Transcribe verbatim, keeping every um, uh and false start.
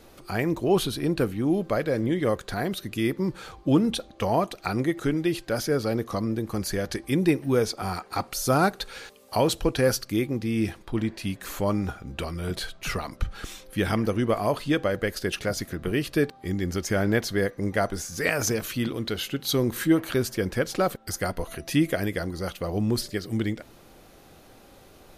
ein großes Interview bei der New York Times gegeben und dort angekündigt, dass er seine kommenden Konzerte in den U S A absagt, aus Protest gegen die Politik von Donald Trump. Wir haben darüber auch hier bei Backstage Classical berichtet. In den sozialen Netzwerken gab es sehr, sehr viel Unterstützung für Christian Tetzlaff. Es gab auch Kritik. Einige haben gesagt, warum muss jetzt unbedingt